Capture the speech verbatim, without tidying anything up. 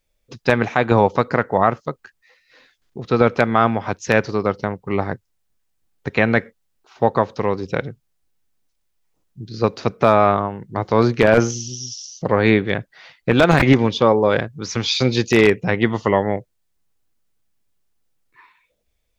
انت بتعمل حاجة هو فاكرك وعارفك، وتقدر تعمل معاه محادثات وتقدر تعمل كل حاجة. انت كأنك في واقع افتراضي تقريبا. بالظبط. فانت هتعوز جهاز رهيب يعني، اللي انا هجيبه ان شاء الله يعني، بس مش عشان جي تي ايه، هجيبه في العموم.